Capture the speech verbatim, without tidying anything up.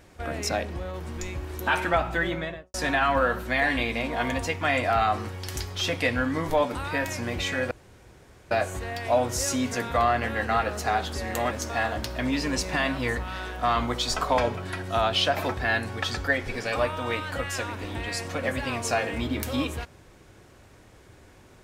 inside. After about thirty minutes, an hour of marinating, I'm going to take my um, chicken, remove all the pits, and make sure that, that all the seeds are gone and they're not attached, because we want this pan. I'm, I'm using this pan here, um, which is called uh, Scheffel pan, which is great because I like the way it cooks everything. You just put everything inside at medium heat.